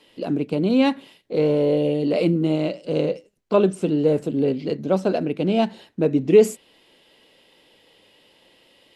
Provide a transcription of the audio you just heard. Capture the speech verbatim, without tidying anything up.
الامريكانيه، لان طالب في في الدراسه الامريكانيه ما بيدرس